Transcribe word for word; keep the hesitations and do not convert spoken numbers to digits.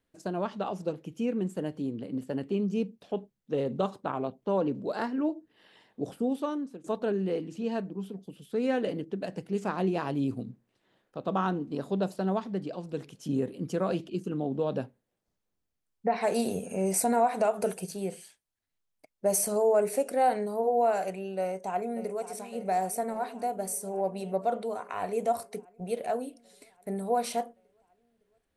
سنة واحدة أفضل كتير من سنتين، لأن سنتين دي بتحط ضغط على الطالب وأهله، وخصوصا في الفترة اللي فيها الدروس الخصوصية، لأن بتبقى تكلفة عالية عليهم. فطبعا ياخدها في سنة واحدة دي أفضل كتير. أنت رأيك إيه في الموضوع ده؟ ده حقيقي، سنة واحدة أفضل كتير. بس هو الفكرة ان هو التعليم دلوقتي صحيح بقى سنة واحدة، بس هو بيبقى برضو عليه ضغط كبير قوي في ان هو شت